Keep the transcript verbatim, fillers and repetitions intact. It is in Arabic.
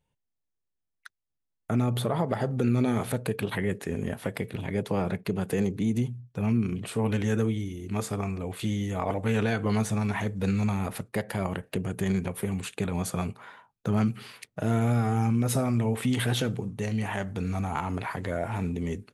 انا بصراحه بحب ان انا افكك الحاجات، يعني افكك الحاجات واركبها تاني بايدي. تمام. الشغل اليدوي مثلا لو في عربيه لعبه مثلا احب ان انا افككها واركبها تاني لو فيها مشكله مثلا. تمام. آه مثلا لو في خشب قدامي احب ان انا اعمل حاجه هاند ميد.